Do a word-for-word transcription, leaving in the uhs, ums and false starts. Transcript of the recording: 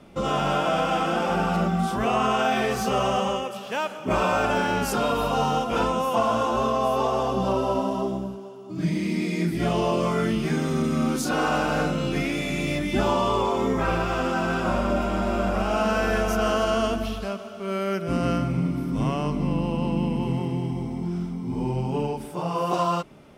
Lambs rise up, rise up and follow. Leave your ewes and leave your rams. Rise up, shepherd, and follow. Oh, follow.